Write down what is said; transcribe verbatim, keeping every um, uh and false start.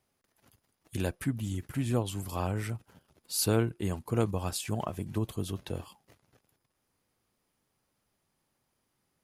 Il a publié plusieurs ouvrages, seul et en collaboration avec d'autres auteurs.